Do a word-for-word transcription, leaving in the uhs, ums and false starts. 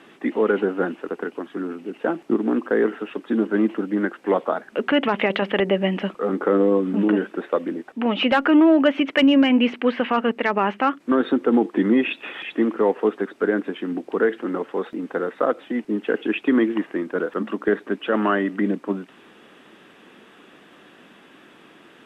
ore de redevență către Consiliul Județean, urmând ca el să-și obțină venituri din exploatare. Cât va fi această redevență? Încă nu Încă. este stabilit. Bun, și dacă nu găsiți pe nimeni dispus să facă treaba asta? Noi suntem optimiști, știm că au fost experiențe și în București unde au fost interesați și din ceea ce știm există interes, pentru că este cea mai bine poziționată